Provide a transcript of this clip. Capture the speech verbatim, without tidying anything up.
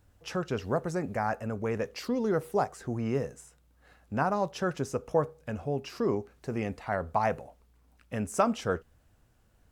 Churches represent God in a way that truly reflects who He is. Not all churches support and hold true to the entire Bible. In some churches,